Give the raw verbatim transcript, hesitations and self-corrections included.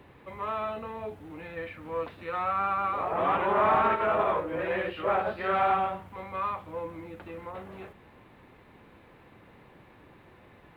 Mano Guneshwasya Mano Guneshwasya Mama Hom Iti Manyit